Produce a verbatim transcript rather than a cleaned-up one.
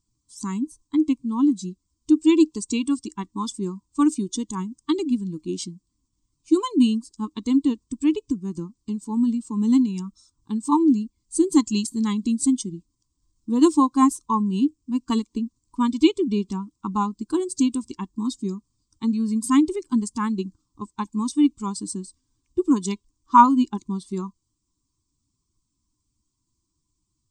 science and technology to predict the state of the atmosphere for a future time and a given location. Human beings have attempted to predict the weather informally for millennia and formally since at least the nineteenth century. Weather forecasts are made by collecting quantitative data about the current state of the atmosphere and using scientific understanding of atmospheric processes to project how the atmosphere